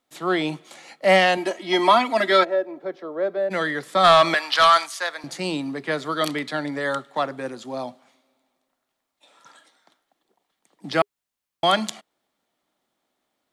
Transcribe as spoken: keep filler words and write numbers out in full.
three. And you might want to go ahead and put your ribbon or your thumb in John seventeen, because we're going to be turning there quite a bit as well. John one.